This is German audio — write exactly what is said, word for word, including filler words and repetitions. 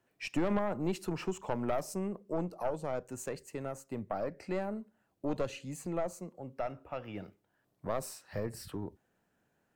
Stürmer nicht zum Schuss kommen lassen und außerhalb des sechzehners den Ball klären oder schießen lassen und dann parieren. Was hältst du